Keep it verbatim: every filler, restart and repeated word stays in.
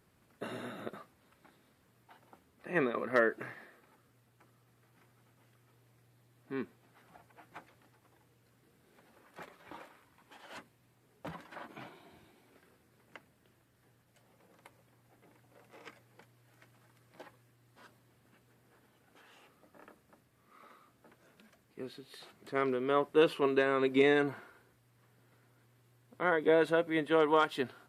Damn, that would hurt. Hmm. Guess it's time to melt this one down again. Alright guys, hope you enjoyed watching.